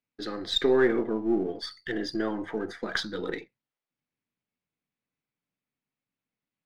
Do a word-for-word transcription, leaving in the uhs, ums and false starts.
on story over rules and is known for its flexibility.